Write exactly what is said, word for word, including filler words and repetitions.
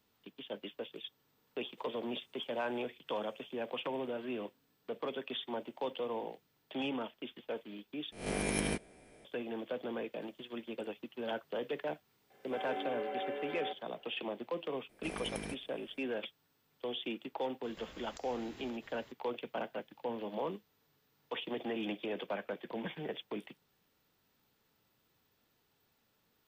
της αντίστασης που έχει οικοδομήσει η Τεχεράνη, όχι τώρα, από το χίλια εννιακόσια ογδόντα δύο, με πρώτο και σημαντικότερο τμήμα αυτής της στρατηγικής. Αυτό έγινε μετά την Αμερικανική εισβολική κατοχή του Ιράκ το δύο χιλιάδες έντεκα και μετά τις αραβικές εξεγέρσεις. Αλλά το σημαντικότερο κρίκος αυτής της αλυσίδας των σιητικών πολιτοφυλακών, ημικρατικών και παρακρατικών δομών, όχι με την ελληνική είναι το παρακρατικό, με την πολιτική.